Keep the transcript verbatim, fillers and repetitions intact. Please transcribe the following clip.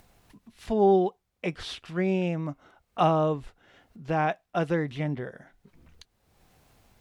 full extreme of that other gender.